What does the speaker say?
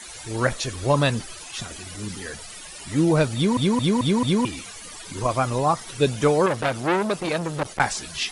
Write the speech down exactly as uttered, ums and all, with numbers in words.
Wretched woman, shouted Bluebeard, you have you, you, you, you, you, you have unlocked the door of that room at the end of the passage.